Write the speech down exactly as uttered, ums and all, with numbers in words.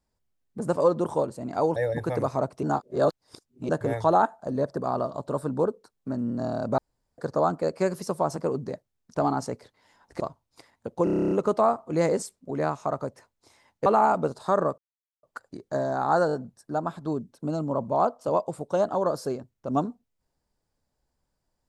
بس ده في اول الدور خالص، يعني اول ايوه ايوه ممكن تبقى فاهمك. حركتين عياط. لك تمام. القلعه اللي هي بتبقى على اطراف البورد من آه، بعد عساكر طبعا، كده كده في صف عساكر قدام، ثمان عساكر قطعه. كل قطعه وليها اسم وليها حركتها. القلعه بتتحرك آه، عدد لا محدود من المربعات، سواء افقيا او راسيا، تمام.